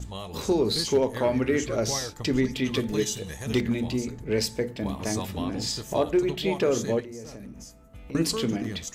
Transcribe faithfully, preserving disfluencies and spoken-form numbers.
Hosts who accommodate us to be treated with dignity, respect and thankfulness? Or do we treat our body as an instrument